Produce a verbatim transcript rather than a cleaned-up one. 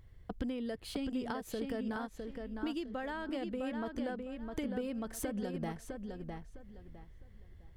अपने लक्ष्यें गी हासल करना मिगी बड़ा गै बेमतलब ते बेमकसद लगदा ऐ।